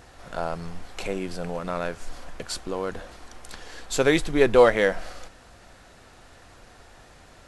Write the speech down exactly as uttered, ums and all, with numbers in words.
um, caves and whatnot I've explored. So there used to be a door here.